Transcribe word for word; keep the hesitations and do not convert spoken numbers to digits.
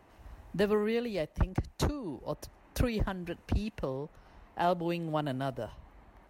There were really, I think, two or th- three hundred people elbowing one another.